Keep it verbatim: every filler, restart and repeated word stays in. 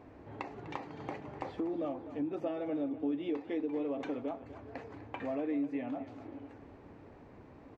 ചൂന്നാവും എന്ത് സാധനം വേണം നമുക്ക് പൊരിയൊക്കെ ഇതുപോലെ വറുത്തെടുക്കാം. വളരെ ഈസിയാണ്.